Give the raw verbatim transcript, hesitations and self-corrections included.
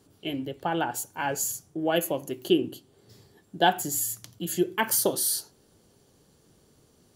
in the palace as wife of the king. That is, if you ask us,